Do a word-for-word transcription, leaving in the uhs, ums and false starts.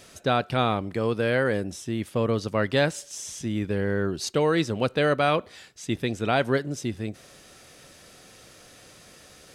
dot com. Go there and see photos of our guests, see their stories and what they're about, see things that I've written, see things